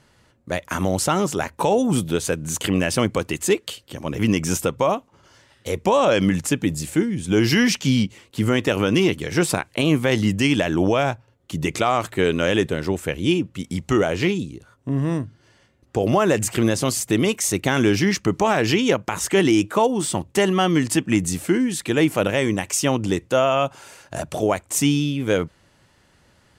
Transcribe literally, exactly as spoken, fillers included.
Ben, à mon sens, la cause de cette discrimination hypothétique, qui à mon avis n'existe pas, n'est pas euh, multiple et diffuse. Le juge qui, qui veut intervenir, il a juste à invalider la loi qui déclare que Noël est un jour férié, puis il peut agir. Mm-hmm. Pour moi, la discrimination systémique, c'est quand le juge ne peut pas agir parce que les causes sont tellement multiples et diffuses que là, il faudrait une action de l'État euh, proactive.